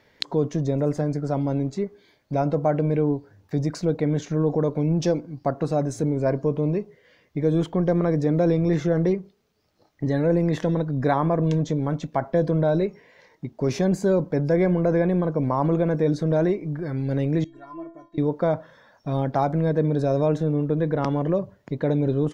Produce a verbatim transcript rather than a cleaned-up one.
తీసుకోవచ్చు జనరల్ సైన్స్కి సంబంధించి. దాంతోపాటు మీరు ఫిజిక్స్లో కెమిస్ట్రీలో కూడా కొంచెం పట్టు సాధిస్తే మీకు సరిపోతుంది. ఇక చూసుకుంటే మనకి జనరల్ ఇంగ్లీష్ అండి. జనరల్ ఇంగ్లీష్లో మనకు గ్రామర్ నుంచి మంచి పట్టేది ఉండాలి. ఈ క్వశ్చన్స్ పెద్దగా ఏమి ఉండదు కానీ మనకు మామూలుగానే తెలిసి ఉండాలి. మన ఇంగ్లీష్ గ్రామర్ ప్రతి ఒక్క టాపిక్ అయితే మీరు చదవాల్సి ఉంటుంది గ్రామర్లో. ఇక్కడ మీరు చూసు